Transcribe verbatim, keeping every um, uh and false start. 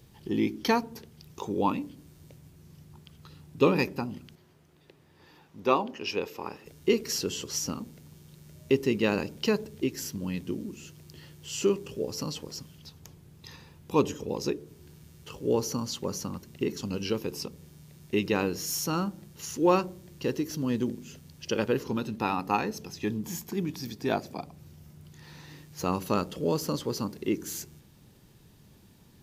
les quatre coins d'un rectangle. Donc, je vais faire x sur cent est égal à quatre x moins douze sur trois cent soixante. Produit croisé, trois cent soixante x, on a déjà fait ça, égale cent fois quatre x moins douze. Je te rappelle qu'il faut mettre une parenthèse parce qu'il y a une distributivité à faire. Ça va faire trois cent soixante x